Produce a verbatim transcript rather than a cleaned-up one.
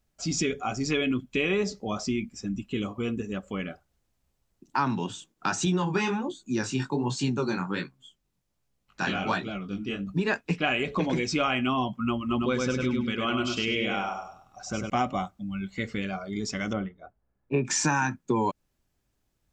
¿Así se, así se ven ustedes o así sentís que los ven desde afuera? Ambos. Así nos vemos y así es como siento que nos vemos. Tal Claro, cual. claro, te entiendo. Mira, es, Claro, y es es como que que decía, ay, no, no, no puede ser que un peruano llegue a, a ser papa como el jefe de la Iglesia Católica. exacto.